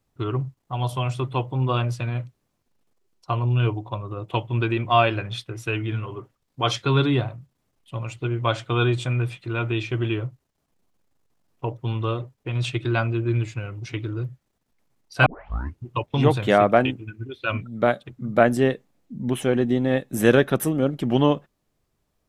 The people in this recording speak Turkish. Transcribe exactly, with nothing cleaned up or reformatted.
yapıyorum. Ama sonuçta toplum da hani seni tanımlıyor bu konuda. Toplum dediğim ailen işte, sevgilin olur. Başkaları yani. Sonuçta bir başkaları için de fikirler değişebiliyor. Toplumda beni şekillendirdiğini düşünüyorum bu şekilde. Sen toplum mu Yok seni ya ben şekillendiriyor sen mi? ben bence bu söylediğine zerre katılmıyorum ki bunu